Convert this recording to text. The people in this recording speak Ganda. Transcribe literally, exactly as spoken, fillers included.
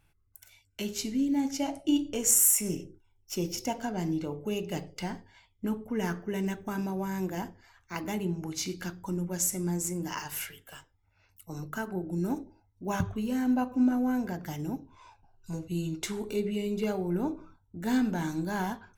Ekibiina kya E A C kye kitakabanira okwegatta n'okulaakulana kw'amawanga agali mu bukiikakkono bwa Ssemazinga Africa. Omukago guno gwakuyamba ku mawanga gano mu bintu eby'enjawulo gamba nga